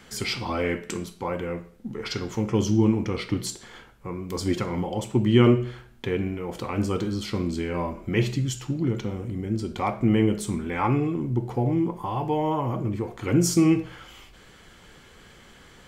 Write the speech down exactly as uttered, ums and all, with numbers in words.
schreibt, uns bei der Erstellung von Klausuren unterstützt. Das will ich dann auch mal ausprobieren, denn auf der einen Seite ist es schon ein sehr mächtiges Tool, hat eine immense Datenmenge zum Lernen bekommen, aber hat natürlich auch Grenzen.